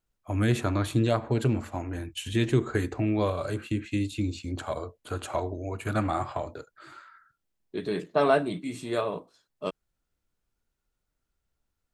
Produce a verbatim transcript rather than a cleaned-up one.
我没想到新加坡这么方便，直接就可以通过 A P P 进行炒这炒股，我觉得蛮好的。对对，当然你必须要